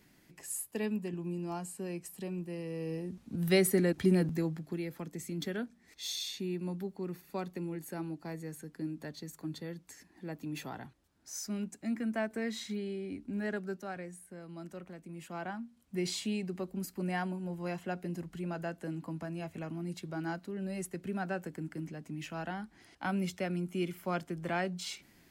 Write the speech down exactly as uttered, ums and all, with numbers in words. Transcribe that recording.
Extrem de luminoasă, extrem de veselă, plină de o bucurie foarte sinceră și mă bucur foarte mult să am ocazia să cânt acest concert la Timișoara. Sunt încântată și nerăbdătoare să mă întorc la Timișoara, deși, după cum spuneam, mă voi afla pentru prima dată în compania Filarmonicii Banatul. Nu este prima dată când cânt la Timișoara. Am niște amintiri foarte dragi